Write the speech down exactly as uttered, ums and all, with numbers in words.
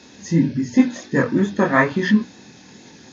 Sie Besitz der österreichischen